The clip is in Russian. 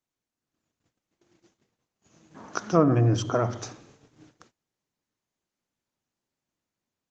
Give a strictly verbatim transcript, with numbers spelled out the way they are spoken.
Кто Minecraft?